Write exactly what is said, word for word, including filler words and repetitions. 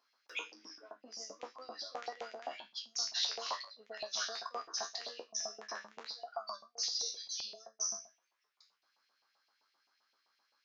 Izi mvugo z'uwareba ikimaso zigaragaza ko atari umurimo mwiza abantu bose bibonamo